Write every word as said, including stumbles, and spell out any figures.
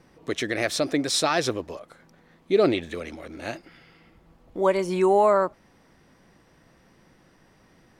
but you're going to have something the size of a book. You don't need to do any more than that. What is your